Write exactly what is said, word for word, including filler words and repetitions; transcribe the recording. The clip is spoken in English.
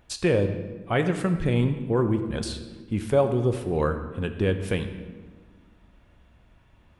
Instead, either from pain or weakness, he fell to the floor in a dead faint.